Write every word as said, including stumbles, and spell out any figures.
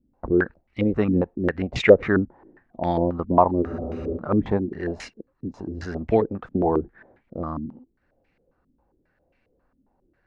For anything that, that needs structure on the bottom of the ocean is, is this is important for um,